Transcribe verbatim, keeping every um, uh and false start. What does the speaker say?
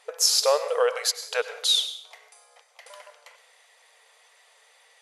It stunned, or at least didn't.